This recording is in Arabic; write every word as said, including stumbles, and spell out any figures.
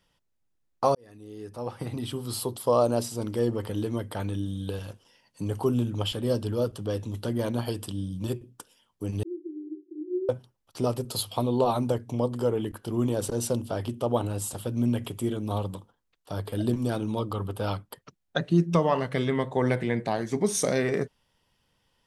اه يعني طبعا يعني شوف الصدفة، انا اساسا جاي بكلمك عن ال... ان كل المشاريع دلوقتي بقت متجهة ناحية النت، وان طلعت انت سبحان الله عندك متجر الكتروني اساسا، فاكيد طبعا هستفاد منك كتير النهاردة. فكلمني عن المتجر بتاعك. اكيد طبعا هكلمك واقول لك اللي انت عايزه. بص، آه،